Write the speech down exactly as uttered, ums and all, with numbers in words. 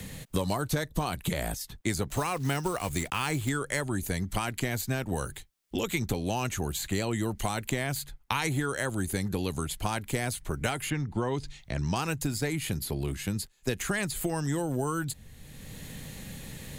The MarTech Podcast is a proud member of the I Hear Everything Podcast Network. Looking to launch or scale your podcast? I Hear Everything delivers podcast production, growth, and monetization solutions that transform your words